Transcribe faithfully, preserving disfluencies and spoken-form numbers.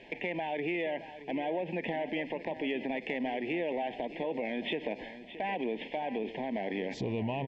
I came out here. I mean, I was in the Caribbean for a couple of years, and I came out here last October, and it's just a fabulous, fabulous time out here. So the mom